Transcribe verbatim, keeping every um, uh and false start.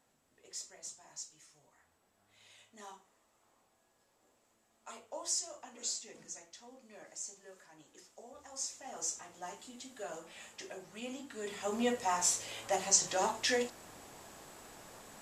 Express Pass before. Now, I also understood, because I told Nur, I said, look honey, if all else fails, I'd like you to go to a really good homeopath that has a doctorate